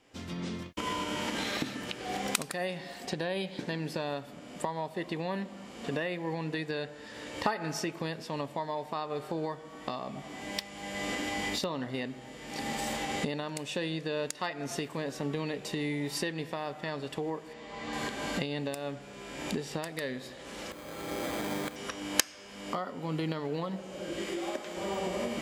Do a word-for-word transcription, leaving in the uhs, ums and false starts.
Okay, today, name's uh, Farmall fifty-one. Today we're going to do the tightening sequence on a Farmall five oh four um, cylinder head. And I'm going to show you the tightening sequence. I'm doing it to seventy-five pounds of torque. And uh, this is how it goes. Alright, we're going to do number one.